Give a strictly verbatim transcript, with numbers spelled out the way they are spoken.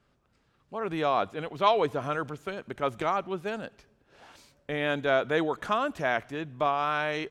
What are the odds? And it was always one hundred percent because God was in it. And uh, they were contacted by